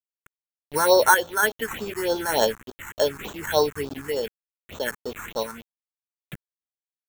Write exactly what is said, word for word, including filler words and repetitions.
Well, I'd like to see their lives and see how they live, said his son.